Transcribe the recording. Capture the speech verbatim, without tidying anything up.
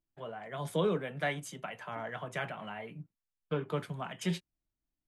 过来，然后所有人在一起摆摊儿，然后家长来各各出马。其实